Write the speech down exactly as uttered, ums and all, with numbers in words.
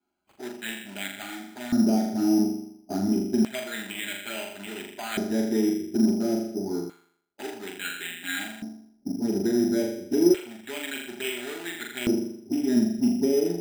Covering the N F L for nearly five decades, been with us for over a decade now. He's one of the very best to do it. He's joining us today early because he and P K